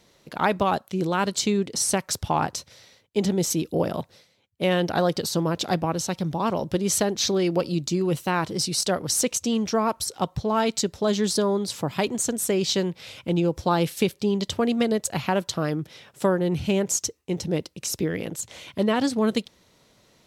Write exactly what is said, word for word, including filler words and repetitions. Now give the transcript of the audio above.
I bought the Latitude Sex Pot Intimacy Oil, and I liked it so much, I bought a second bottle. But essentially what you do with that is you start with sixteen drops, apply to pleasure zones for heightened sensation, and you apply fifteen to twenty minutes ahead of time for an enhanced intimate experience. And that is one of the